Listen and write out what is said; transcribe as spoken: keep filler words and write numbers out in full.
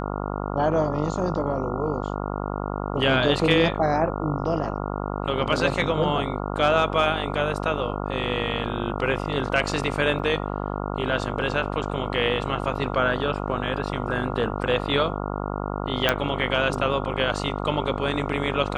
Claro, a mí eso me toca los huevos. Porque Ya, tengo es que que pagar un dólar. lo que pasa es que como en cada pa- en cada estado eh, el precio, el tax es diferente y las empresas pues como que es más fácil para ellos poner simplemente el precio y ya como que cada estado, porque así como que pueden imprimir los